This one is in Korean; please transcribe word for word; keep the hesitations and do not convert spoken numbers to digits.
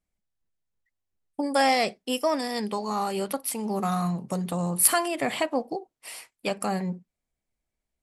근데 이거는 너가 여자친구랑 먼저 상의를 해보고 약간